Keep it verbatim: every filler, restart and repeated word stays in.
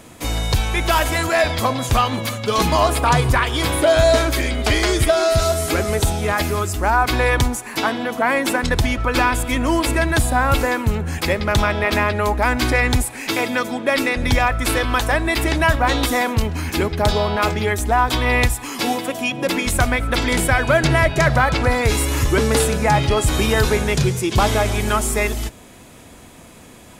Because your wealth comes from the Most High Jah himself in Jesus. When we see all those problems and the crimes and the people asking who's gonna solve them, them a man and I no conscience. Head no good and then the artist them maternity na run them. Look around a beer slackness. Who for keep the peace and make the place a run like a rat race. When we see all just beer iniquity, but I innocent.